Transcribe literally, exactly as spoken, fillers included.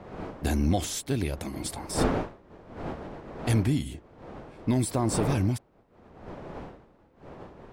Den måste leda någonstans. En by. Någonstans att värma.